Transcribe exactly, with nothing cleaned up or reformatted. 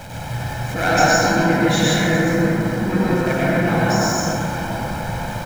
For us,